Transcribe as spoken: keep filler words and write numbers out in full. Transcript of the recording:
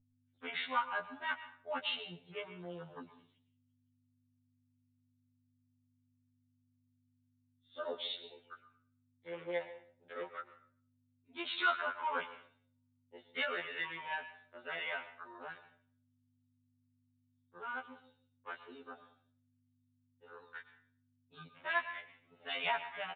пришла одна очень верная мысль. Соусник, ты мне друг? Еще какой! Сделай для меня зарядку, а? Ладно, спасибо, друг. Итак, зарядка